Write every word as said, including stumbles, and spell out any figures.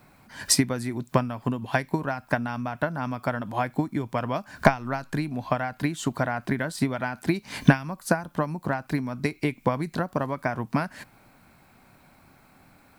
शिवजी उत्पन्न हुनुभएको रातका नामबाट नामकरण भएको यो पर्व कालरात्रि, मोहरात्रि, सुखरात्रि र शिवरात्रि नामक चार प्रमुख रात्रि मध्ये एक पवित्र पर्वका रूपमा